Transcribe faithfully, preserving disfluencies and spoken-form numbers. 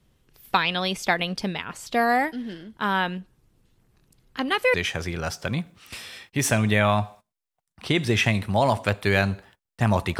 finally starting to master. Mm-hmm. Um, I'm not very... ...képzéshez illeszteni, hiszen ugye a képzéseink ma alapvetően tematikai